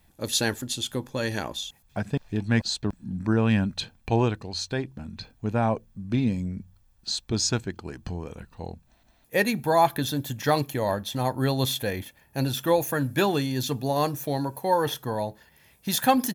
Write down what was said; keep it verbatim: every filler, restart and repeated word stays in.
of San Francisco Playhouse. I think it makes a brilliant political statement without being specifically political. Eddie Brock is into junkyards, not real estate, and his girlfriend Billy is a blonde former chorus girl. He's come to